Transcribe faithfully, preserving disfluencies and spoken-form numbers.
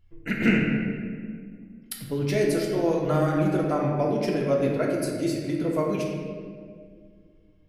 Получается, что на литр там полученной воды тратится десять литров обычной.